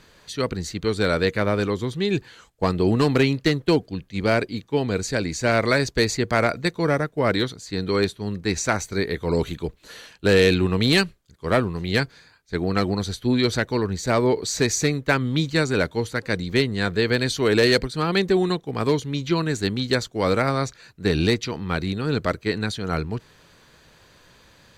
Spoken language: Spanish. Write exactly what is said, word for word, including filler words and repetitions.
A principios de la década de los dos mil, cuando un hombre intentó cultivar y comercializar la especie para decorar acuarios, siendo esto un desastre ecológico. La lunomía, el coral lunomía, según algunos estudios, ha colonizado sesenta millas de la costa caribeña de Venezuela y aproximadamente uno coma dos millones de millas cuadradas del lecho marino en el Parque Nacional Mochica.